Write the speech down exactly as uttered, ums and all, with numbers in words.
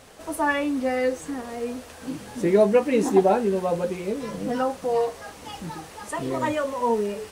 Ako sa Rangers, hi. Sige, Obra Prince, di ba? Hindi mo babatiin? Hello po. Saan po kayo umuwi?